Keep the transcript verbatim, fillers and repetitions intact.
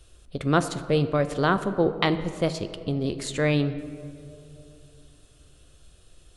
It must have been both laughable and pathetic in the extreme.